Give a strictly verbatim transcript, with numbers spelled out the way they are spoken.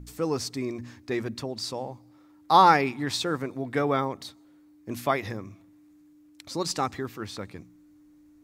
Philistine, David told Saul. I, your servant, will go out and fight him. So let's stop here for a second.